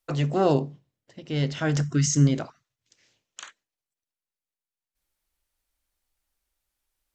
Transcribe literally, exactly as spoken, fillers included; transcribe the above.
가지고 되게 잘 듣고 있습니다.